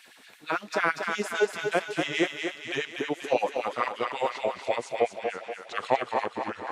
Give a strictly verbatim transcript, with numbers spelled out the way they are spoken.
หลังจากที่ซื้อสิบนาทีเดฟเดลฟอร์ดนะครับแล้วก็ชอนคอสมอสเนี่ยจะเข้ามา